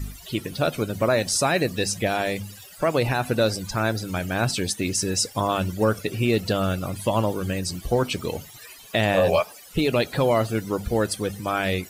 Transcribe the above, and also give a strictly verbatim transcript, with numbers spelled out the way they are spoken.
keep in touch with him, but I had cited this guy probably half a dozen times in my master's thesis on work that he had done on faunal remains in Portugal. And oh, wow. he had like co-authored reports with my